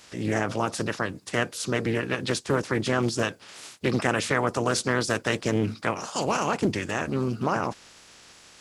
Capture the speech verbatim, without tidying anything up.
You have lots of different tips, maybe just two or three gems that you can kind of share with the listeners that they can go, oh, wow, I can do that in my office.